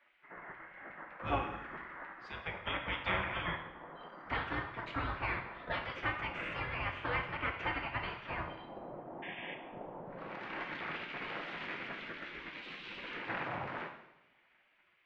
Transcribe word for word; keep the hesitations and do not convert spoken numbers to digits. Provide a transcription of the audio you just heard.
Oh, something ugly down here. Delta, control here. I'm detecting serious seismic activity beneath you.